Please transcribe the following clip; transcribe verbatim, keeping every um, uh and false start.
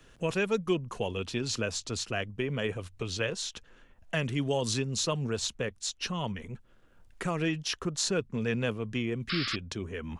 whatever good qualities Lester Slagby may have possessed, and he was in some respects charming, courage could certainly never be imputed to him.